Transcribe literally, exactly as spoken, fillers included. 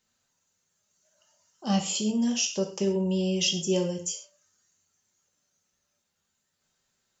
афина что ты умеешь делать